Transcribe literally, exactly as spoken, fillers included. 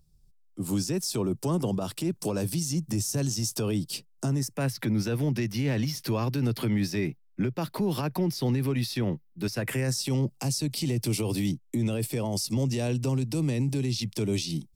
Vous êtes sur le point d'embarquer pour la visite des salles historiques, un espace que nous avons dédié à l'histoire de notre musée. Le parcours raconte son évolution, de sa création à ce qu'il est aujourd'hui, une référence mondiale dans le domaine de l'égyptologie.